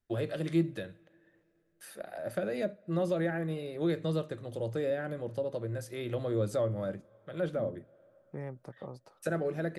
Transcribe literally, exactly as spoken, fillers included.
وهيبقى غالي جدا. ف- فديت نظر يعني وجهة نظر تكنوقراطية يعني مرتبطة بالناس ايه اللي هم بيوزعوا الموارد، ملناش دعوة بيها. فهمتك قصدك. بس انا بقولها لك